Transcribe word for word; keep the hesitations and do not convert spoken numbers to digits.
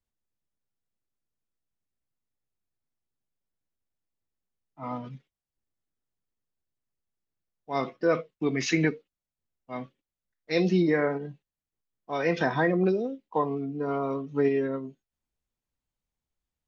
À, wow, tức là vừa mới sinh được. Vâng. Em thì ờ, ờ, em phải hai năm nữa. Còn ờ, về